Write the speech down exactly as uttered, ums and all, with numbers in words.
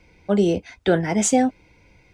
里炖来的鲜